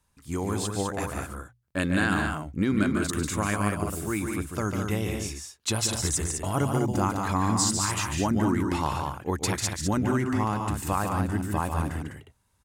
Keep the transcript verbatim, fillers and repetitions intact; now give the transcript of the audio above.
Yours, Yours forever. forever. And, and now, now, new members can try Audible free for thirty days. Just, Just visit audible.com slash WonderyPod or text WonderyPod to five hundred five hundred.